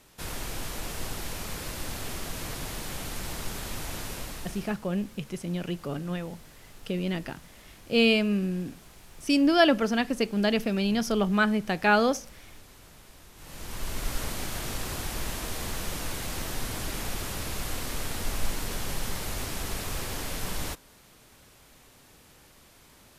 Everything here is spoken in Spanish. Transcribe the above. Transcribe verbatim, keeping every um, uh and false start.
Las hijas con este señor rico nuevo que viene acá. Eh, sin duda los personajes secundarios femeninos son los más destacados.